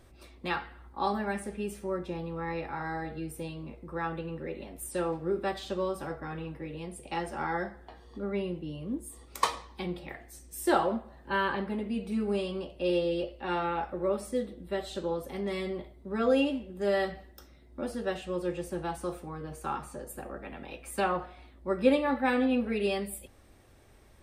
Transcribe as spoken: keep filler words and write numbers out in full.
Now, all my recipes for January are using grounding ingredients. So root vegetables are grounding ingredients, as are green beans and carrots. So uh, I'm gonna be doing a uh, roasted vegetables, and then really the roasted vegetables are just a vessel for the sauces that we're gonna make. So we're getting our grounding ingredients.